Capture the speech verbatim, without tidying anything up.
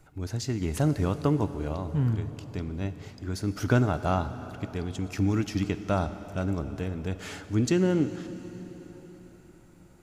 뭐 사실 예상되었던 거고요. 음. 그렇기 때문에 이것은 불가능하다. 그렇기 때문에 좀 규모를 줄이겠다라는 건데, 근데 문제는